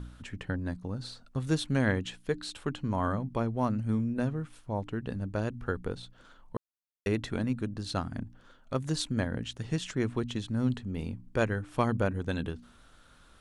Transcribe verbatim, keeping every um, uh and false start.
returned Nicholas, of this marriage fixed for tomorrow by one who never faltered in a bad purpose, or delayed to any good design, of this marriage, the history of which is known to me, better, far better than it is